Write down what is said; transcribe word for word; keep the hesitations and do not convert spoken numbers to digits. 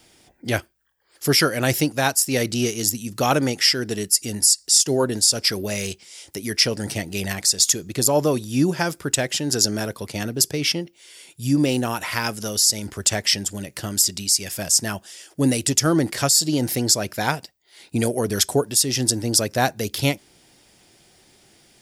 Yeah, for sure. And I think that's the idea, is that you've got to make sure that it's in stored in such a way that your children can't gain access to it. Because although you have protections as a medical cannabis patient, you may not have those same protections when it comes to D C F S. Now, when they determine custody and things like that, you know, or there's court decisions and things like that, they can't